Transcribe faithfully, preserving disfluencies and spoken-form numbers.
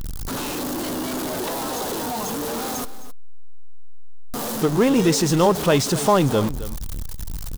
But really this is an odd place to find them.